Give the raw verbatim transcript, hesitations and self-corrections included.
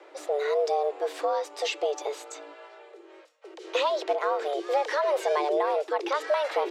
Wir müssen handeln, bevor es zu spät ist. Hey, ich bin Auri. Willkommen zu meinem neuen Podcast Minecraft.